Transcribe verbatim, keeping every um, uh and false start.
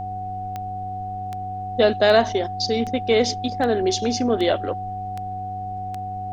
De Altagracia, se dice que es hija del mismísimo diablo.